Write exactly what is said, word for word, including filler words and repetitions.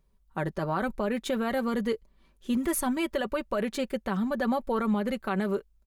அடுத்த வாரம் பரீட்சை வேற வருது, இந்த சமயத்துல போய் பரீட்சைக்கு தாமதமா போற மாதிரி கனவு.